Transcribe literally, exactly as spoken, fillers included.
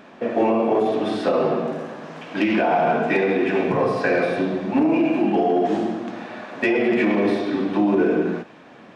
Uma construção ligada dentro de um processo muito longo, dentro de uma estrutura